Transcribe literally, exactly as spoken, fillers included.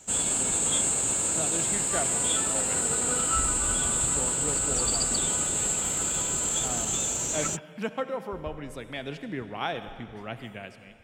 No, there's huge crowd. Real cool about it. Um, and Naruto for a moment, he's like, man, there's going to be a riot if people recognize me.